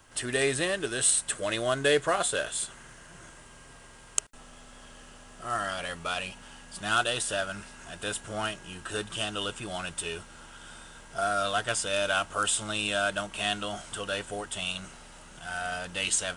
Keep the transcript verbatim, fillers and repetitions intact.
Two days into this twenty-one day process. Alright everybody, it's now day seven. At this point you could candle if you wanted to. Uh, like I said, I personally uh, don't candle till day fourteen. Uh, day seven